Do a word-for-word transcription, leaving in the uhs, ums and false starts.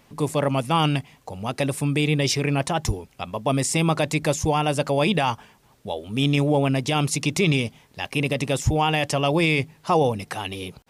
Kufu Ramadhan kwa mwaka elfu mbili na ishirini na tatu, ambapo amesema katika suala za kawaida waumini huwa wanajaa msikitini, lakini katika suala ya Tarawih hawaonekani.